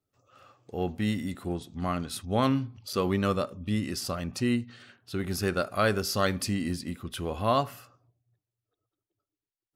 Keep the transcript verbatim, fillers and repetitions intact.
or b equals minus one. So we know that b is sine t. So we can say that either sine t is equal to a half,